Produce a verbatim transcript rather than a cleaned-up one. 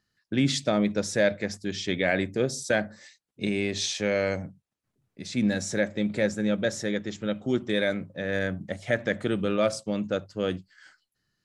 lista, amit a szerkesztőség állít össze, és, és innen szeretném kezdeni a beszélgetést, mert a Kultéren egy hete körülbelül azt mondtad, hogy